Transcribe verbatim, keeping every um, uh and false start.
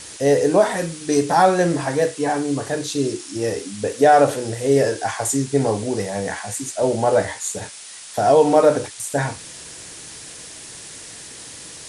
آه، الواحد بيتعلم حاجات يعني ما كانش ي- يعرف ان هي الاحاسيس دي موجودة، يعني احاسيس اول مرة يحسها. فاول مرة بتحسها